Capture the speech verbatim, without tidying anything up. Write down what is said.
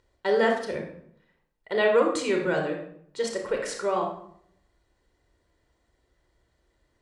I left her, and I wrote to your brother, just a quick scrawl.